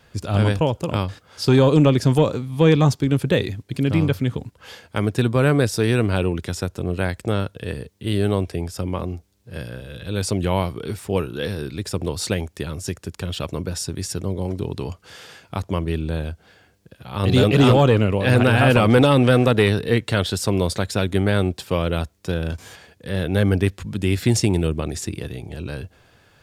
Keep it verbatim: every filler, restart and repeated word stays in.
just är man pratar om. Ja. Så jag undrar, liksom, vad, vad är landsbygden för dig? Vilken är din ja. definition? Ja, men till att börja med så är de här olika sätten att räkna eh, är ju någonting som man eh, eller som jag får eh, liksom då slängt i ansiktet kanske av någon besserwisser någon gång då och då. Att man vill eh, använda... Är det, är det jag det nu då? Eh, nej då, men använda det eh, kanske som någon slags argument för att eh, eh, nej men det, det finns ingen urbanisering eller